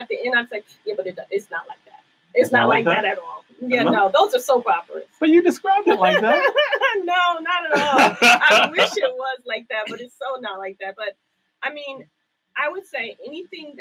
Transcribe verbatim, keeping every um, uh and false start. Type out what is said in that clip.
at the end, I'd say, yeah, but it, it's not like that. It's, it's not, not like that? that at all. Yeah, no, those are soap operas. But you described it like that. No, not at all. I wish it was like that, but it's so not like that. But I mean, I would say anything